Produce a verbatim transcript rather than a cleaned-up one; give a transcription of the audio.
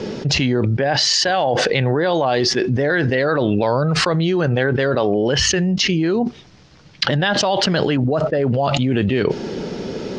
to your best self and realize that they're there to learn from you and they're there to listen to you. And that's ultimately what they want you to do.